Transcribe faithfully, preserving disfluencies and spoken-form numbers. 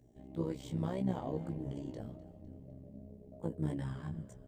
durch meine Augenlider und meine Hand.